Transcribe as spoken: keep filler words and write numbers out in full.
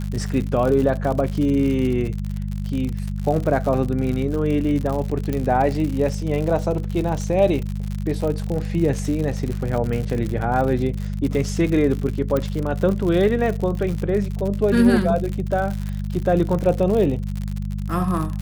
no escritório, ele acaba que, que compra a causa do menino e ele dá uma oportunidade. E assim, é engraçado porque na série o pessoal desconfia assim, né, se ele foi realmente ali de Harvard, e tem segredo, porque pode queimar tanto ele, né, quanto a empresa e quanto o advogado uhum. que, tá, que tá ali contratando ele. Aham. Uhum.